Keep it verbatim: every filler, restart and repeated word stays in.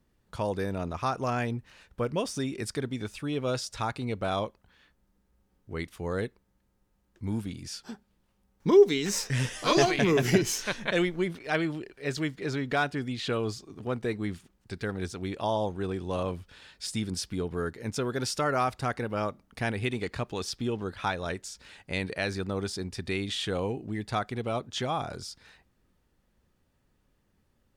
called in on the hotline, but mostly it's going to be the three of us talking about, wait for it, movies. Movies? I love movies. And we, we've, I mean, as we've as we've gone through these shows, one thing we've determined is that we all really love Steven Spielberg, and so we're going to start off talking about kind of hitting a couple of Spielberg highlights. And as you'll notice in today's show, we're talking about Jaws.